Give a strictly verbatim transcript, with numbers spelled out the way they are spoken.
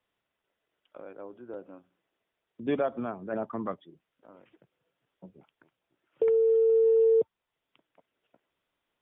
All right, I'll do that now. Do that now, then I'll come back to you. All right. Okay.